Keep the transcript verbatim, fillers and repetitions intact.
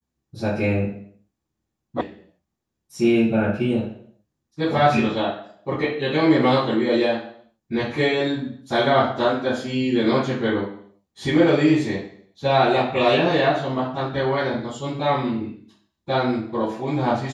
O sea que sí, es Barranquilla. Es que es fácil, o sea, porque yo tengo a mi hermano que vive allá. No es que él salga bastante así de noche, pero sí me lo dice. O sea, las playas de allá son bastante buenas, no son tan, tan profundas así.